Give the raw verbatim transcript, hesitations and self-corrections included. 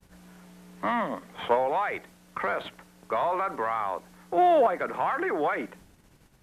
Hmm, so light, crisp, golden brown. Oh, I could hardly wait.